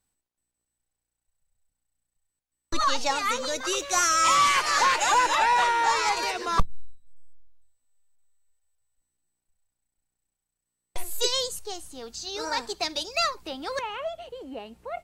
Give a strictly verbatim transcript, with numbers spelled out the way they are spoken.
介绍整個豬㗎。Seis esqueceu de uma que também não tem o R e é importante.